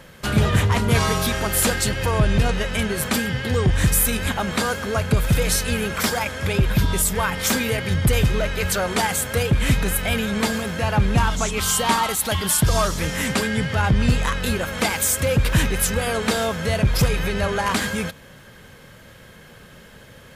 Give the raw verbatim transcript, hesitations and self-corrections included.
I never keep on searching for another in this deep blue. See, I'm hooked like a fish eating crack bait. That's why I treat every date like it's our last date. Cause any moment that I'm not by your side, it's like I'm starving. When you buy me, I eat a fat steak. It's rare love that I'm craving a lot. You